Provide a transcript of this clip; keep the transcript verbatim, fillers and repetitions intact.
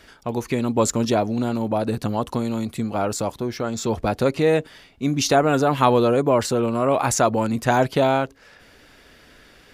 ها گفت که اینا بازیکن جوونن و باید اعتماد کنین و این تیم قرار ساخته بشه. این صحبت‌ها که این بیشتر به نظرم هوادارهای بارسلونا رو عصبانی تر کرد.